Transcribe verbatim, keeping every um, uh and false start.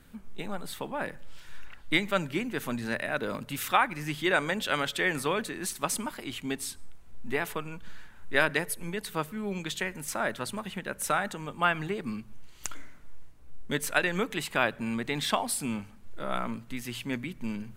Irgendwann ist es vorbei. Irgendwann gehen wir von dieser Erde. Und die Frage, die sich jeder Mensch einmal stellen sollte, ist, was mache ich mit der von ja, der mir zur Verfügung gestellten Zeit? Was mache ich mit der Zeit und mit meinem Leben? Mit all den Möglichkeiten, mit den Chancen, ähm, die sich mir bieten.